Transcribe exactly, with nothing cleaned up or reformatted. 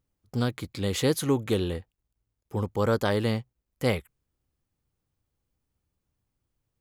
रातना कितलेशेच लोक गेल्ले, पूण परत आयले ते एकटे.